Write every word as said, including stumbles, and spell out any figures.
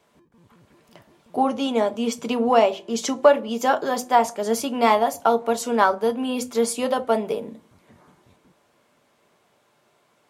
Coordina, distribueix i supervisa les tasques assignades al personal d'administració dependent.